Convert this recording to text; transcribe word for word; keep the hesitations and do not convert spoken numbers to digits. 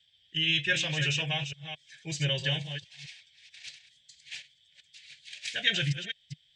I pierwsza Mojżeszowa, ósmy rozdział. Ja wiem, że widzę, że